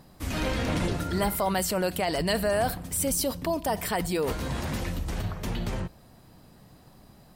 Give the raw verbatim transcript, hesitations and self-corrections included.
L'information locale à neuf heures, c'est sur Pontac Radio.